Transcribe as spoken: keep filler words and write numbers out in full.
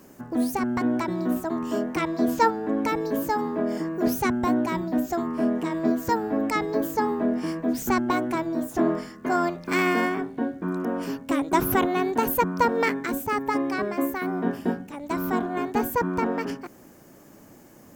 Usa pa camisón, camisón, camisón. Usa pa camisón, camisón, camisón. Usa pa camisón con A. Kanda Fernanda Saptama Asada Kamasan. Kanda Fernanda Saptama